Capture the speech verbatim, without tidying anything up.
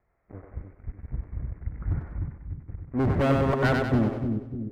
Misal abdi